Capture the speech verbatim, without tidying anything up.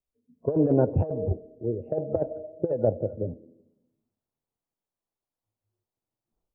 كل ما تحبه ويحبك تقدر تخدمه.